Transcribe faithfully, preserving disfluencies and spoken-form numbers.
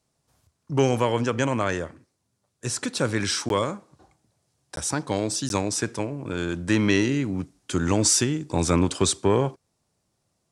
Bon, on va revenir bien en arrière. Est-ce que tu avais le choix, t'as cinq ans, six ans, sept ans, euh, d'aimer ou te lancer dans un autre sport?